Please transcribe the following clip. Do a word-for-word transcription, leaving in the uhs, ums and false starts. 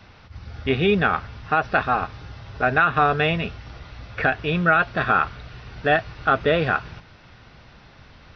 Yehina hastaha lanahameni ka imrataha le abdeha